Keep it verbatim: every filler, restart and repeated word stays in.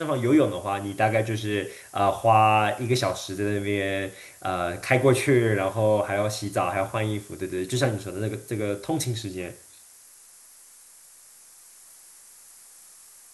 正好游泳的话，你大概就是呃花一个小时在那边呃开过去，然后还要洗澡，还要换衣服，对对，就像你说的那个这个通勤时间。